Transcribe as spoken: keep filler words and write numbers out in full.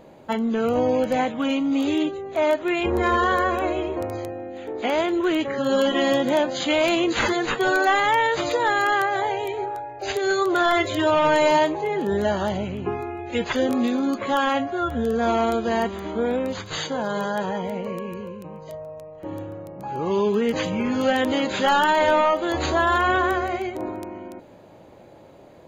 I know that we meet every night, and we couldn't have changed since the last time. To my joy and delight, it's a new kind of love at first sight. Though it's you and it's I all the time,